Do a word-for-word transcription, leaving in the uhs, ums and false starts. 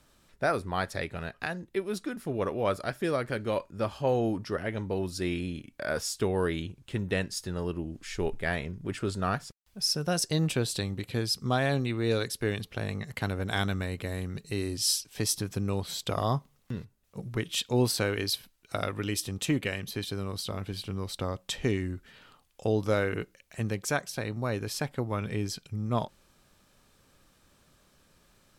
That was my take on it, and it was good for what it was. I feel like I got the whole Dragon Ball Z uh, story condensed in a little short game, which was nice. So that's interesting, because my only real experience playing a kind of an anime game is Fist of the North Star, hmm. which also is uh, released in two games, Fist of the North Star and Fist of the North Star two, although in the exact same way, the second one is not.